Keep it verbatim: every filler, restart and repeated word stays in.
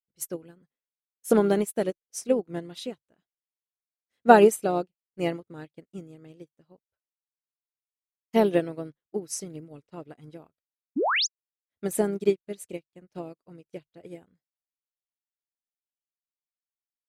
pistolen, som om den istället slog med en machete. Varje slag ner mot marken inger mig lite hopp. Hellre någon osynlig måltavla än jag. Men sen griper skräcken tag om mitt hjärta igen.